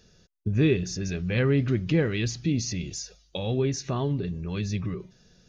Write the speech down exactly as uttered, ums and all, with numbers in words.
This is a very gregarious species, always found in noisy groups.